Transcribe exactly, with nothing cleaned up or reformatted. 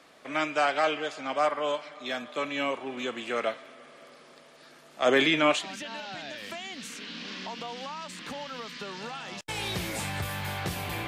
Fernanda Gálvez Navarro y Antonio Rubio Villora. Avelinos.